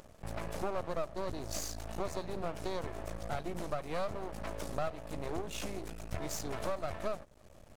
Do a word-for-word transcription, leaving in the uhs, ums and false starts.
Colaboradores: Roselino Antero, Aline Mariano, Mari Kineuchi e Silvana Campos.